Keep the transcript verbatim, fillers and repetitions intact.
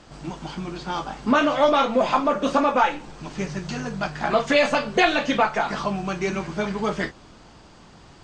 Mouhamadou sama baay. man Omar Mouhamad du sama baay. ma fees ak dell ak bàkkaar. ma fees ak dell ak i bàkkaar. te xamuma dee na ko fekk du ko fekk.